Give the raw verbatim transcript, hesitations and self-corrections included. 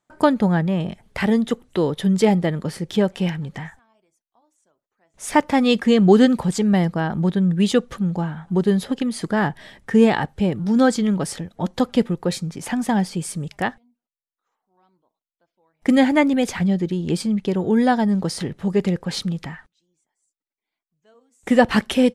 사건 동안에 다른 쪽도 존재한다는 것을 기억해야 합니다. 사탄이 그의 모든 거짓말과 모든 위조품과 모든 속임수가 그의 앞에 무너지는 것을 어떻게 볼 것인지 상상할 수 있습니까? 그는 하나님의 자녀들이 예수님께로 올라가는 것을 보게 될 것입니다. 그가 박해했던